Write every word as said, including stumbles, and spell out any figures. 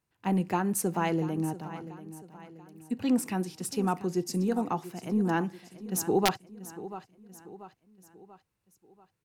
eine ganze Weile länger dauern. Übrigens kann sich das Thema Positionierung auch verändern. Das beobachten